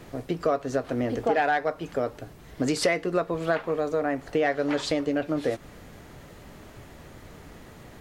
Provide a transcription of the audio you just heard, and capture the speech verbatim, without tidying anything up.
Uma picota, exatamente, picota. Tirar água à picota. Mas isso já é tudo lá para usar para o Rosarém, porque tem água nascente e nós não temos.